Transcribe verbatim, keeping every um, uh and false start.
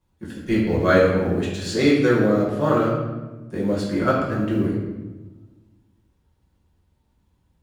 If the people of Idaho wish to save their wild fauna, they must be up and doing.